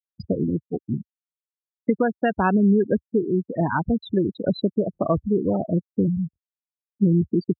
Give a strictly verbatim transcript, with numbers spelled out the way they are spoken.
forældregrupper. Det kunne også være bare med midlertidigt af arbejdsløse, og så derfor oplever, at øh, man måske